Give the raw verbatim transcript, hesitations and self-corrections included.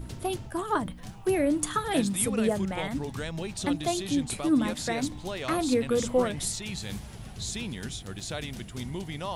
Thank God, we're in time, said the young man. And thank you too, my friend, and your good horse. Seniors are deciding between moving on